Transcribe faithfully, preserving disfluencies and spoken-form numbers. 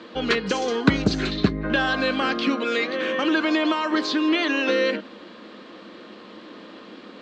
It don't reach down in my Cuban link. I'm living in my rich and middle.